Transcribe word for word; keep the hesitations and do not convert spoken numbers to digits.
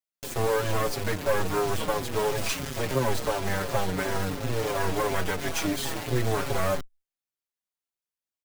For, you know, it's a big part of their responsibility. They can always call me or call the mayor or one of my deputy chiefs. We can work it out.